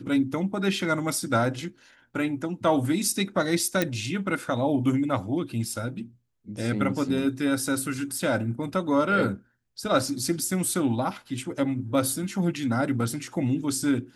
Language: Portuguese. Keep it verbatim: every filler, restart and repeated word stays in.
para então poder chegar numa cidade, para então talvez ter que pagar estadia para ficar lá ou dormir na rua, quem sabe, é, para Sim, poder sim. ter acesso ao judiciário. Enquanto É, agora, sei lá, se, se eles têm um celular que tipo, é bastante ordinário, bastante comum você